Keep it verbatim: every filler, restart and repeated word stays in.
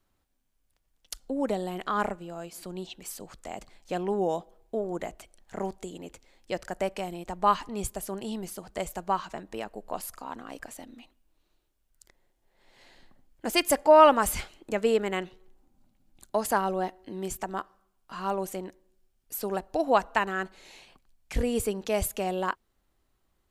uudelleen arvioi sun ihmissuhteet ja luo uudet rutiinit, jotka tekee niitä, niistä sun ihmissuhteista vahvempia kuin koskaan aikaisemmin. No sit se kolmas ja viimeinen osa-alue, mistä mä halusin sulle puhua tänään kriisin keskellä,